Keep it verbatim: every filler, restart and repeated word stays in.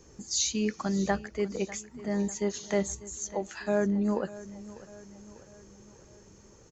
She conducted extensive tests of her new equipment.